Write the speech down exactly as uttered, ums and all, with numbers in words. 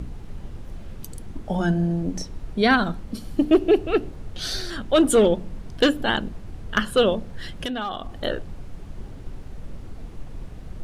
Und ja. Und so. Bis dann. Ach so, genau.